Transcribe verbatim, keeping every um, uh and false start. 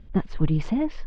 That's what he says.